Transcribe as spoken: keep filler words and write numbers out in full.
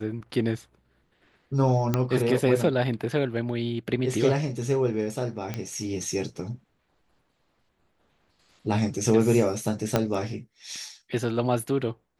¿Quién es? No, no Es que creo. es eso, Bueno, la gente se vuelve muy es que la primitiva. gente se vuelve salvaje, sí, es cierto. La gente se volvería Es, bastante salvaje. eso es lo más duro.